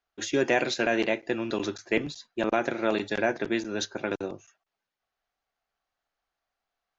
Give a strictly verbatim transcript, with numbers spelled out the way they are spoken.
La connexió a terra serà directa en un dels extrems i en l'altre es realitzarà a través de descarregadors.